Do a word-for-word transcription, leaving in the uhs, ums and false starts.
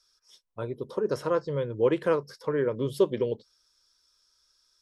아 이게 또 털이 다 사라지면은 머리카락 털이랑 눈썹 이런 것도